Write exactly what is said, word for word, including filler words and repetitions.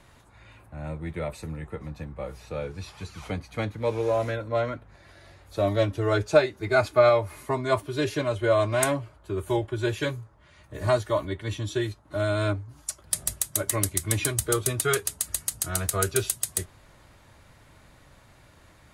Uh, we do have similar equipment in both. So this is just the twenty twenty model that I'm in at the moment. So I'm going to rotate the gas valve from the off position, as we are now, to the full position. It has got an ignition seat, uh, electronic ignition built into it. And if I just